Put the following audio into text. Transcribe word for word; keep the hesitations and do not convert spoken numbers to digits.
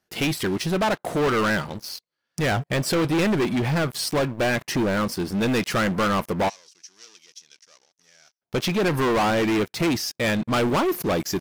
taster, which is about a quarter ounce. Yeah. And so at the end of it, you have slugged back two ounces, and then they try and burn off the bottles, which really gets you into trouble. Yeah. But you get a variety of tastes, and my wife likes it